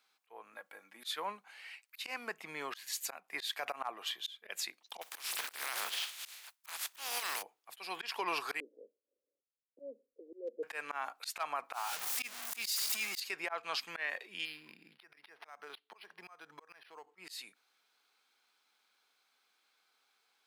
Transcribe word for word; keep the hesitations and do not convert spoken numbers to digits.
των επενδύσεων και με τη μείωση της, της κατανάλωσης. Έτσι, όπως αυτό όλο, αυτός ο δύσκολος γρήγορος βλέπετε να σταματά. Τι, τι, τι σχεδιάζουν, ας πούμε, οι κεντρικές τράπεζες, πώς εκτιμάτε ότι μπορεί να ισορροπήσει